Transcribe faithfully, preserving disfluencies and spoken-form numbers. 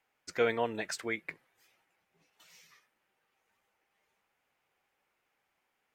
is going on next week?